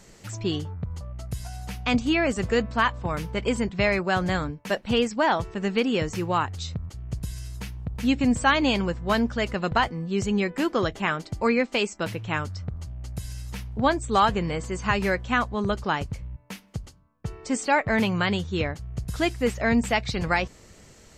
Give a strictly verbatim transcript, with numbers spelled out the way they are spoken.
X P. And here is a good platform that isn't very well known but pays well for the videos you watch. You can sign in with one click of a button using your Google account or your Facebook account. Once logged in, this is how your account will look like. To start earning money here, click this Earn section right